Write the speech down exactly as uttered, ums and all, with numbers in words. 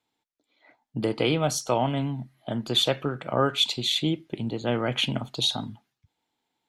The day was dawning, and the shepherd urged his sheep in the direction of the sun.